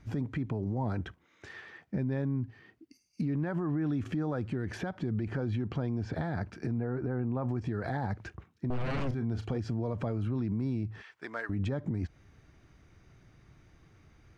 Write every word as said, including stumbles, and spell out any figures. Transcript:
think people want. And then you never really feel like you're accepted because you're playing this act, and they're they're in love with your act. And you're always in this place of, well, if I was really me, they might reject me.